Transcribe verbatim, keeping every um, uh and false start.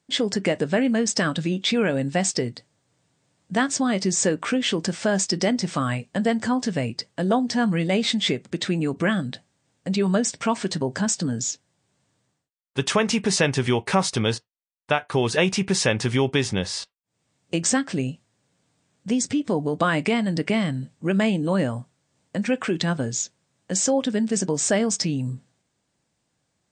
to get the very most out of each euro invested. That's why it is so crucial to first identify and then cultivate a long-term relationship between your brand and your most profitable customers. The twenty percent of your customers that cause eighty percent of your business. Exactly. These people will buy again and again, remain loyal, and recruit others, a sort of invisible sales team.